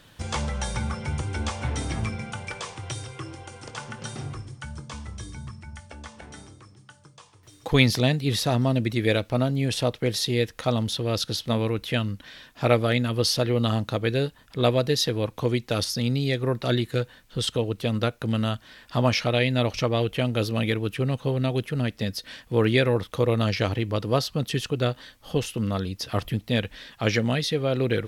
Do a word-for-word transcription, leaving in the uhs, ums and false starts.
Քուինզլենդ իր սահմանը պիտի վերապանա Նյու Սաութ Ուելսի հետ Քալամսվա սկզբնավորության հարավային Ավստրալիա նահանգապետը լավադես է, որ կովիդ տասնինի երկրորդ ալիքը հսկողության տակ կմնա։ Համաշխարհային առողջապահության գազམ་ագերբությունը քողնակություն հայտնեց, որ երրորդ կորոնաժահրի պատվաստումը ցույց կտա խոստումնալից արդյունքներ։ Այժմ այս եւ այլ օրեր